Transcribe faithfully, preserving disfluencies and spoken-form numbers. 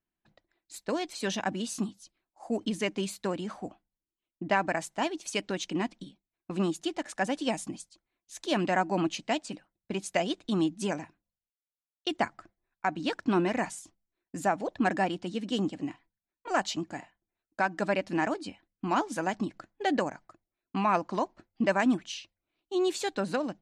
Стоит все же объяснить, ху из этой истории ху. Дабы расставить все точки над «и», внести, так сказать, ясность, с кем дорогому читателю предстоит иметь дело. Итак, объект номер раз. Зовут Маргарита Евгеньевна. Младшенькая. Как говорят в народе, мал золотник, да дорог. Мал клоп, да вонюч. И не все то золото,